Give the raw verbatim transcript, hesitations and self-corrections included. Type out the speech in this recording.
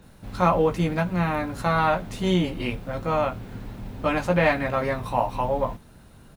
ค่า โอ ที พนักงานค่าที่อีกแล้วก็เออนักแสดงเนี่ยเรายังขอเขาแบบ